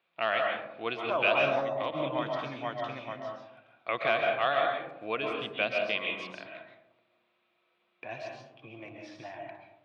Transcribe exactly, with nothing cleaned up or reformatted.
All right. What is the Oh, best? I have King of Oh, Hearts, King of Hearts, King of Hearts. okay. All right. What is the best gaming snack? Best gaming snack.